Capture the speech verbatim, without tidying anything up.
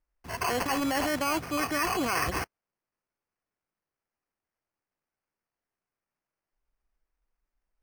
That's how you measure dogs for drafting eyes.